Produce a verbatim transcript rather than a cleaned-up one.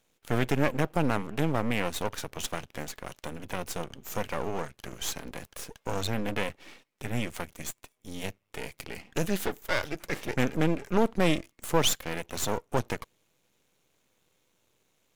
För vet du, Nepparna, den var med oss också på Svartbensgatan. Det var alltså förra årtusendet. Och sen är det, den är ju faktiskt jätteäcklig. Det är förfärligt äcklig. Men, men låt mig forska i detta så återkomma.